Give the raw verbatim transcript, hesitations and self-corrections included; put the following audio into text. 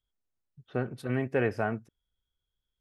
Suena, suena interesante.